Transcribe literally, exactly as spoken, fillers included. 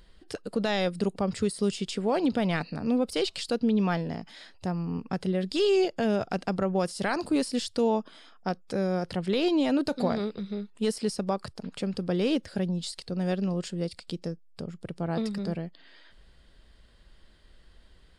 Куда я вдруг помчусь в случае чего, непонятно. Ну, в аптечке что-то минимальное. Там от аллергии, э, от обработать ранку, если что, от э, отравления, ну, такое. Uh-huh, uh-huh. Если собака там чем-то болеет хронически, то, наверное, лучше взять какие-то тоже препараты, uh-huh. которые...